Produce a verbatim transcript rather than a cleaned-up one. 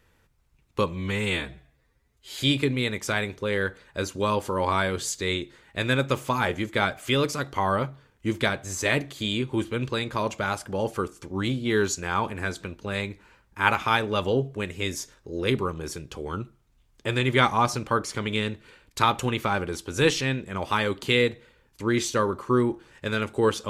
But man, he could be an exciting player as well for Ohio State. And then at the five, you've got Felix Okpara. You've got Zed Key, who's been playing college basketball for three years now and has been playing at a high level when his labrum isn't torn. And then you've got Austin Parks coming in, top twenty-five at his position, an Ohio kid, three-star recruit. And then, of course,